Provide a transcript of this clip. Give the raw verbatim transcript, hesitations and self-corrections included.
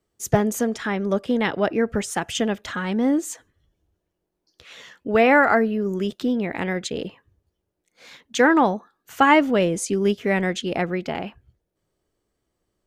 spend some time looking at what your perception of time is. Where are you leaking your energy? Journal five ways you leak your energy every day.